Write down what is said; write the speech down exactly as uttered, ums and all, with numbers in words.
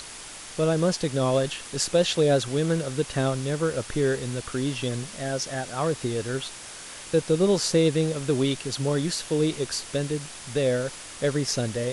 But I must acknowledge, especially as women of the town never appear in the Parisienne as at our theaters, that the little saving of the week is more usefully expended there every Sunday